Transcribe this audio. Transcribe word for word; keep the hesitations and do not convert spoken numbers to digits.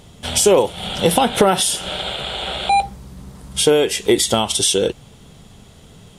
So, if I press search, it starts to search.